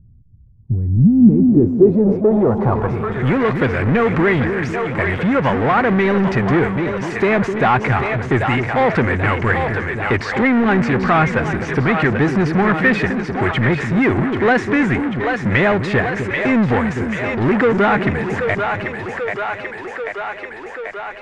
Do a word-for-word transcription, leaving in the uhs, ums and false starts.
When you make decisions for your company, you look for the no-brainers. And if you have a lot of mailing to do, Stamps dot com is the ultimate no-brainer. It streamlines your processes to make your business more efficient, which makes you less busy. Mail checks, invoices, legal documents.